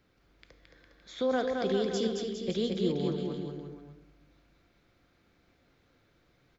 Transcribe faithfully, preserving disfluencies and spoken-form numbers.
сорок третий регион.